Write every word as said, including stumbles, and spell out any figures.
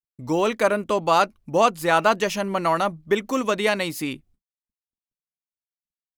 ਗੋਲ ਕਰਨ ਤੋਂ ਬਾਅਦ ਬਹੁਤ ਜ਼ਿਆਦਾ ਜਸ਼ਨ ਮਨਾਉਣਾ ਬਿਲਕੁਲ ਵਧੀਆ ਨਹੀਂ ਸੀ।